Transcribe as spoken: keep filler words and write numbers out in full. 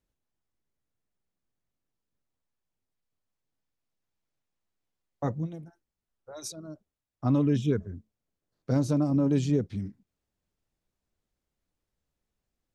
Bak bu ne? Ben, ben sana analoji yapayım. Ben sana analoji yapayım.